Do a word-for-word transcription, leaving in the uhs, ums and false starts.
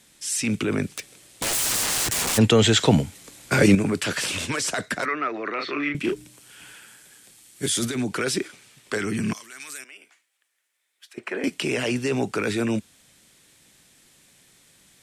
simplemente. Entonces, ¿cómo? Ay, no me, no me sacaron a gorrazo limpio. Eso es democracia, pero yo no hablemos de mí. ¿Usted cree que hay democracia en un